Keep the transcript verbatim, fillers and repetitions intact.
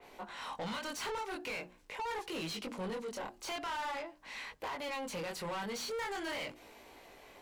엄마도 참아볼게. 평화롭게 이 시기 보내보자. 제발. 딸이랑 제가 좋아하는 신나는 노래